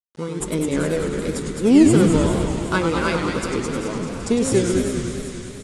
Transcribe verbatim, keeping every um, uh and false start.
Points and narrative. It's reasonable. I mean, I think it's reasonable. Too soon.